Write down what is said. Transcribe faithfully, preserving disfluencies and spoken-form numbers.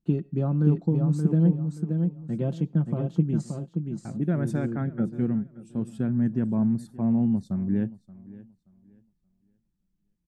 ki bir anda yok olması demek olması demek ya gerçekten farklı bir his. Ya bir de mesela kanka atıyorum sosyal medya bağımlısı falan olmasam bile